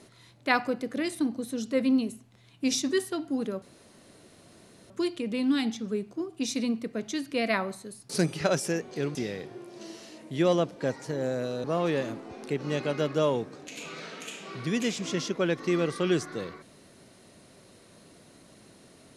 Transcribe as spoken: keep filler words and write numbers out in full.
Teko tikrai sunkus uždavinys. Iš viso būrio puikiai dainuojančių vaikų išrinkti pačius geriausius. Sunkiausia ir tie. Juolab, kad dalyvauja kaip niekada daug. dvidešimt šeši kolektyvai ir solistai.